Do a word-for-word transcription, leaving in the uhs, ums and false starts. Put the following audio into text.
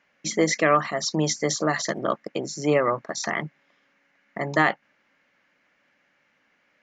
This girl has missed this lesson. Look, it's zero percent. And that